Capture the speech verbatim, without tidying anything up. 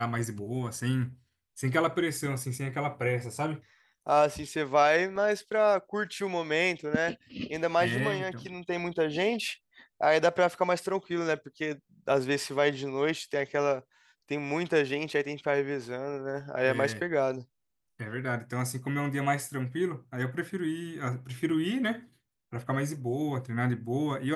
tá mais de boa, sem, sem aquela pressão, assim, sem aquela pressa, sabe? Ah, assim, você vai mais pra curtir o momento, né? Ainda mais de É, manhã então. que não tem muita gente, aí dá pra ficar mais tranquilo, né? Porque às vezes se vai de noite, tem aquela. Tem muita gente, aí tem que ficar revezando, né? Aí é mais É, pegado. é verdade. Então, assim, como é um dia mais tranquilo, aí eu prefiro ir, ah, prefiro ir, né? Pra ficar mais de boa, treinar de boa. E